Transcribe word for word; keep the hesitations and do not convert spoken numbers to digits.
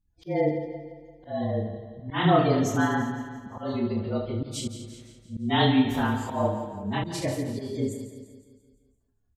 که ننایرزمند آقای یوگنگلا که هیچی نه لویی فنخال نه هیچ کسی دیگه که